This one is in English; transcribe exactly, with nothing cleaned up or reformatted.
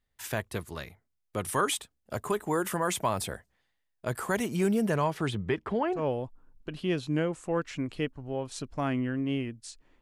effectively. But first, a quick word from our sponsor. A credit union that offers Bitcoin? Oh, but he has no fortune capable of supplying your needs.